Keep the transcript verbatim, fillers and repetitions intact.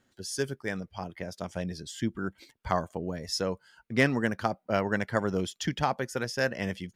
specifically on the podcast, I find is a super powerful way. So again, we're going to cop, uh, we're going to cover those two topics that I said. And if you've